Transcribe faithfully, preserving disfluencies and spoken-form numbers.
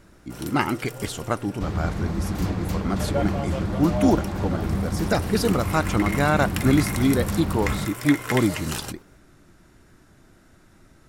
ma anche e soprattutto da parte degli istituti di formazione e di cultura, come le università, che sembra facciano a gara nell'istituire i corsi più originali.